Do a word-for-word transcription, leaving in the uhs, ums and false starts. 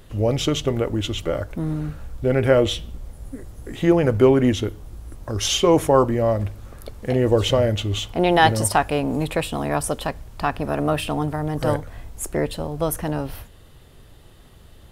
one system that we suspect, mm. then it has healing abilities that are so far beyond any of our sciences. And you're not you know. just talking nutritional, you're also check, talking about emotional, environmental, right. spiritual, those kind of